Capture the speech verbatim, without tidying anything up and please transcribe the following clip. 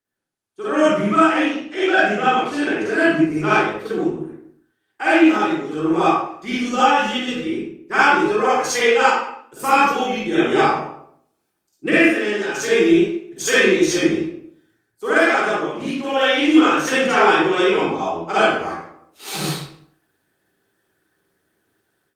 ကျွန်တော်တို့ဒီမှာအဲ့အဲ့ဘက်ဒီမှာဖြစ်နေတယ်ဒီဒီကရဖြစ်မှုအဲ့ဒီဟာကိုကျွန်တော်တို့ကဒီလူသားရင်းမြစ်တွေဒါကိုကျွန်တော်အချိန်ကအစားထိုးပြီးပြန်ရအောင်နေ့စဉ်အချိန်ကြီးအချိန်ကြီးအချိန်ကြီးဆိုတဲ့အခါကျတော့ဒီတော်လိုင်းကြီးမှာအချိန်ကြာလိုက်တော်လိုင်းအောင်ပါအောင်အဲ့ဒါပါ